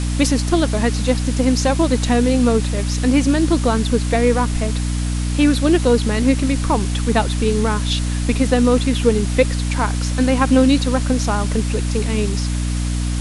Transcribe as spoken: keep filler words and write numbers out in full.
Missus Tulliver had suggested to him several determining motives, and his mental glance was very rapid. He was one of those men who can be prompt without being rash, because their motives run in fixed tracks and they have no need to reconcile conflicting aims.